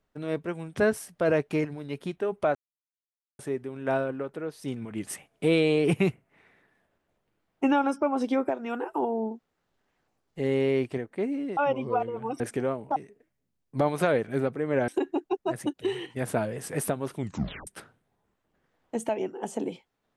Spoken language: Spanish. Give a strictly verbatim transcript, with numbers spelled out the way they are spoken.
Nueve preguntas para que el muñequito pase de un lado al otro sin morirse. Eh, No nos podemos equivocar ni una o eh, creo que no, averiguaremos. es que lo, eh, vamos a ver, es la primera. Así que ya sabes, estamos juntos. Está bien, hácele.